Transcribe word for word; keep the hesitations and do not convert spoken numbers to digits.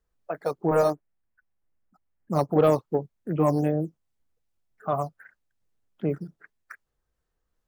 अच्छा पूरा। हाँ पूरा उसको जो हमने। हाँ हाँ ठीक है।